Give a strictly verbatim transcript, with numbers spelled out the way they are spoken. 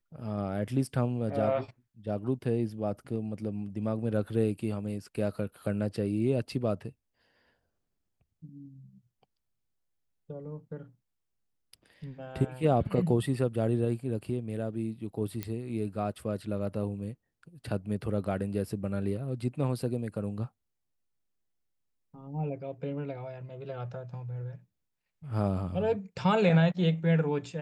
At least हम जागरूक अ, जागरूक है इस बात को, मतलब दिमाग में रख रहे हैं कि हमें इस क्या कर, करना चाहिए, ये अच्छी बात है। चलो फिर ठीक है, आपका मैं कोशिश अब जारी रही रखिए। मेरा भी जो कोशिश है, ये गाछ वाछ लगाता हूँ मैं, छत में थोड़ा गार्डन जैसे बना लिया, और जितना हो सके मैं करूँगा। हाँ हाँ, लगाओ पेड़ वेड़ लगाओ यार, मैं भी लगाता रहता हूँ पेड़ वेड़। हाँ हाँ हाँ। मतलब एक ठान लेना है कि एक पेड़ रोज